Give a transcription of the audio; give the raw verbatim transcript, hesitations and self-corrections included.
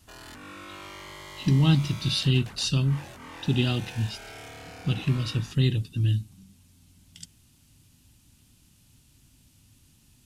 He wanted to say so to the alchemist, but he was afraid of the man.